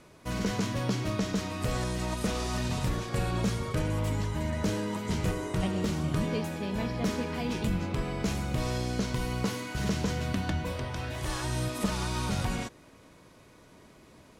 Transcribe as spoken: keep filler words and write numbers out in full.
안녕하세요. 테스트 엠알 삼팔팔입니다.